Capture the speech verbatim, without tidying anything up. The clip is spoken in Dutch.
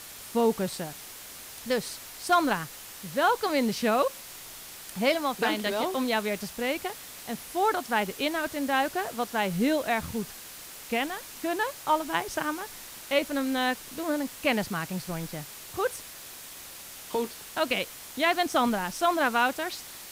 focussen. Dus Sandra, welkom in de show. Helemaal fijn dat je, om jou weer te spreken. En voordat wij de inhoud induiken, wat wij heel erg goed kennen, kunnen, allebei samen, even een, uh, doen we een kennismakingsrondje. Goed? Goed. Oké, okay. Jij bent Sandra. Sandra Wouters.